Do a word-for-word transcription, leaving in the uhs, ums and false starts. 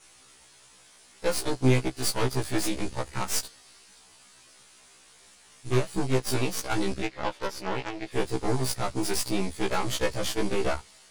Das und mehr gibt es heute für Sie im Podcast. Werfen wir zunächst einen Blick auf das neu eingeführte Bonuskartensystem für Darmstädter Schwimmbäder.